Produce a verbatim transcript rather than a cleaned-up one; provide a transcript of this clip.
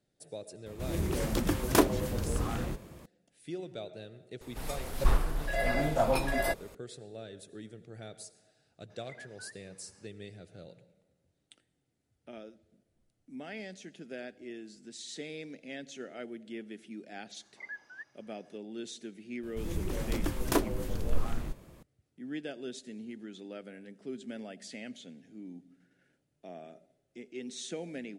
spots in their life. Feel about them if we fight about their personal lives or even perhaps a doctrinal stance they may have held? Uh, my answer to that is the same answer I would give if you asked about the list of heroes of the faith in Hebrews eleven. You read that list in Hebrews eleven, and it includes men like Samson, who uh, in so many